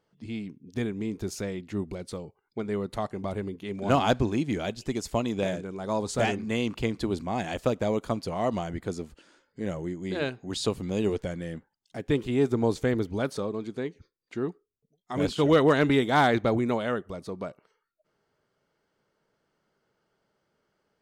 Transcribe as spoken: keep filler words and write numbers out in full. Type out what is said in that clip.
he didn't mean to say Drew Bledsoe when they were talking about him in game one. No, I believe you. I just think it's funny that and then, like all of a sudden that name came to his mind. I feel like that would come to our mind because of, you know, we, we, yeah. we're so familiar with that name. I think he is the most famous Bledsoe, don't you think, Drew? I mean, That's so we're, we're N B A guys, but we know Eric Bledsoe, but.